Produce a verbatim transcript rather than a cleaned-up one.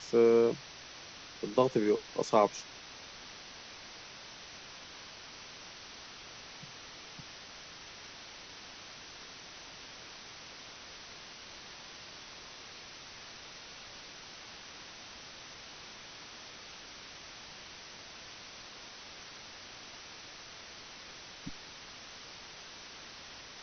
الضغط بيبقى صعب.